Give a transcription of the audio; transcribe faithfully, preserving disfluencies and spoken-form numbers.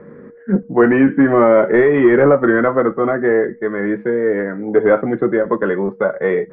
Buenísima. Ey, eres la primera persona que, que me dice desde hace mucho tiempo que le gusta. Eh,